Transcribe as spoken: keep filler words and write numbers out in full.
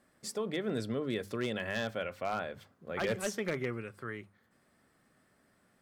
Still giving this movie a three and a half out of five. Like I, I think I gave it a three.